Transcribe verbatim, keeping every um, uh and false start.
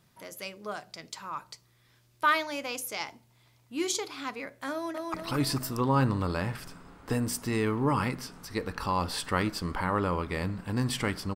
as they looked and talked. Finally they said, "You should have your own... own Closer to the line on the left, then steer right to get the car straight and parallel again, and then straighten